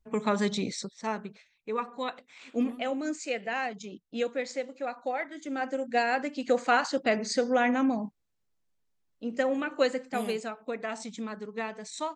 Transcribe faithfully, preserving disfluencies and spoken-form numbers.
por causa disso, sabe? Eu acordo, um, é uma ansiedade e eu percebo que eu acordo de madrugada, o que que eu faço? Eu pego o celular na mão. Então, uma coisa que É. talvez eu acordasse de madrugada só